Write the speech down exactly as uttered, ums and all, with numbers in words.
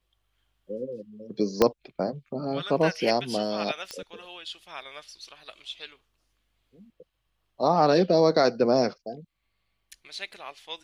آه، بالظبط فاهم، ولا انت فخلاص يا هتحب عم. تشوفها على نفسك ولا هو يشوفها على نفسه؟ بصراحة لا، مش حلو. اه، على ايه بقى وجع الدماغ، فاهم. مشاكل على الفاضي.